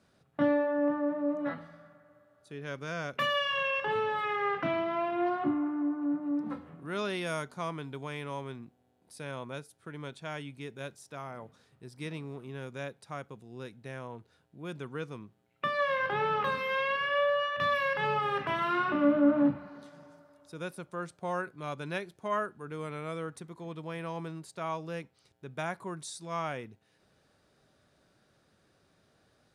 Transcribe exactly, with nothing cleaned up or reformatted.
So you'd have that. Really uh, common Duane Allman sound. That's pretty much how you get that style, is getting, you know, that type of lick down with the rhythm. So that's the first part. Now the next part, we're doing another typical Duane Allman style lick, the backward slide.